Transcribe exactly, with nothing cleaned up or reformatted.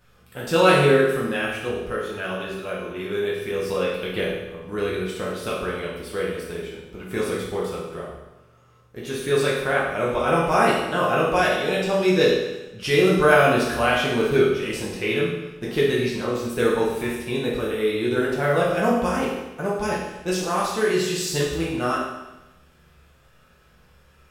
Until I hear it from national personalities that I believe in, it feels like, again, I'm really going to try to stop bringing up this radio station, but it feels like sports on the drop. It just feels like crap. I don't I don't buy it. No, I don't buy it. You're going to tell me that Jaylen Brown is clashing with who? Jason Tatum? The kid that he's known since they were both fifteen. They played at A A U their entire life. I don't buy it. I don't buy it. This roster is just simply not...